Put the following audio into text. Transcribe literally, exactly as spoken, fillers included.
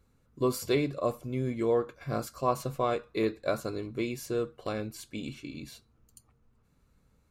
The state of New York has classified it as an invasive plant species.